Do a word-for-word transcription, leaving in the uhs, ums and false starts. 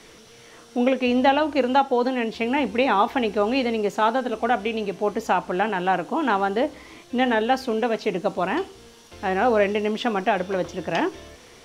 உங்களுக்கு இந்த அளவுக்கு இருந்தால் போதும்னு நினச்சிங்கன்னா இப்படியே ஆஃப் பண்ணிக்கோங்க. இதை நீங்கள் சாதத்தில் கூட அப்படியே நீங்கள் போட்டு சாப்பிட்லாம், நல்லாயிருக்கும். நான் வந்து இன்னும் நல்லா சுண்டை வச்சு எடுக்க போகிறேன். அதனால் ஒரு ரெண்டு நிமிஷம் மட்டும் அடுப்பில் வச்சுருக்கிறேன்.